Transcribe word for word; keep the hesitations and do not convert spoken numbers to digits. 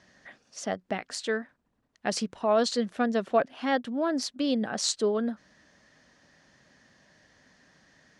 said Baxter, as he paused in front of what had once been a stone